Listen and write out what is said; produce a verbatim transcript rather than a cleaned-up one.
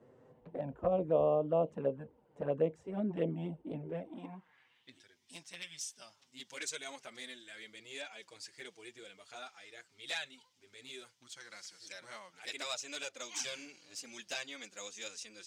encarga la tradición de mi in- entrevista. Y por eso le damos también la bienvenida al consejero político de la embajada, Airaj Milani. Bienvenido. Muchas gracias. Claro. Bueno, aquí estaba haciendo la traducción en simultáneo mientras vos ibas haciendo